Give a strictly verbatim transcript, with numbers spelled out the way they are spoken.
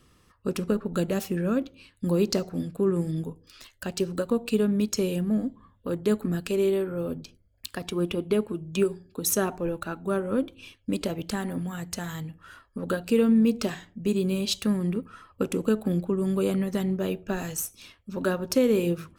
otuuke ku Gaddafi Road ng'oyita ku Nkulungo. Kati vugako kilomita emu odde ku Makerere Road. Kati wetodde ku ddyo ku Saapolo Kaggwa Road mita bitaano mu ataano. Vuga kilomita bbiri n'ekitundu otuuke ku nkulungo ya Northern Bypass. Vuga butereevu